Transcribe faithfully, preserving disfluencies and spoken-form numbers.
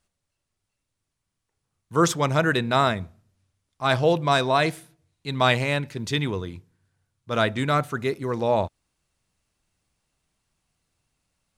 Verse one hundred nine, I hold my life in my hand continually, but I do not forget your law.